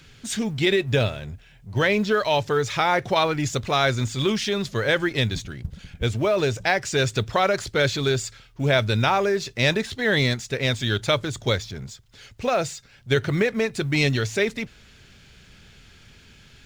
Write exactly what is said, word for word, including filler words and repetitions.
Who get it done. Grainger offers high-quality supplies and solutions for every industry, as well as access to product specialists who have the knowledge and experience to answer your toughest questions. Plus, their commitment to being your safety